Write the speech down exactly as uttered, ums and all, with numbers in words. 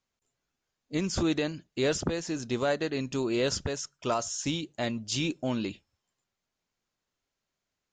In Sweden, airspace is divided into Airspace Class C and G only.